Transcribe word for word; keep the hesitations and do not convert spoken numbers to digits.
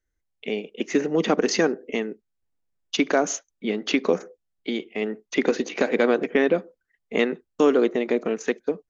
eh, existe mucha presión en chicas y en chicos, y en chicos y chicas que cambian de género, en todo lo que tiene que ver con el sexo,